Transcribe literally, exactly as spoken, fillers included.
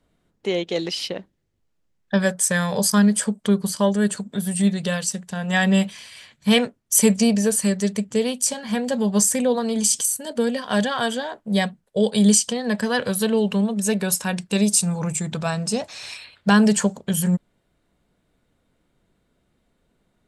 diye gelişi. Evet ya, o sahne çok duygusaldı ve çok üzücüydü gerçekten. Yani hem Cedric'i bize sevdirdikleri için hem de babasıyla olan ilişkisini böyle ara ara, ya o ilişkinin ne kadar özel olduğunu bize gösterdikleri için vurucuydu bence. Ben de çok üzülmüştüm.